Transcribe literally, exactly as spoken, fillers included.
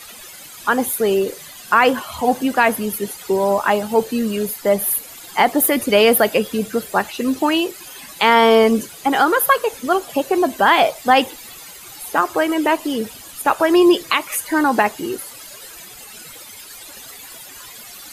honestly, I hope you guys use this tool. I hope you use this episode today as like a huge reflection point and, and almost like a little kick in the butt. Like, stop blaming Becky. Stop blaming the external Beckys.